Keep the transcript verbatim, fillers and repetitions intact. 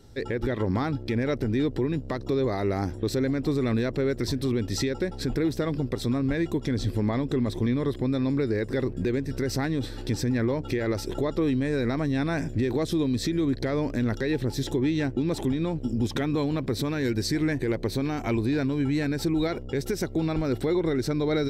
Edgar Román, quien era atendido por un impacto de bala. Los elementos de la unidad P B trescientos veintisiete se entrevistaron con personal médico, quienes informaron que el masculino responde al nombre de Edgar, de veintitrés años, quien señaló que a las cuatro y media de la mañana llegó a su domicilio ubicado en la calle Francisco Villa, un masculino buscando a una persona, y al decirle que la persona aludida no vivía en ese lugar, este sacó un arma de fuego, realizando varias